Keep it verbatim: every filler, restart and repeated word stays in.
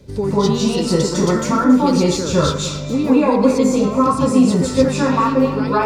For Jesus to return for his church. We are witnessing prophecies in Scripture happening right